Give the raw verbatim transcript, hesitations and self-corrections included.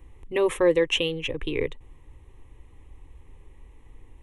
No further change appeared.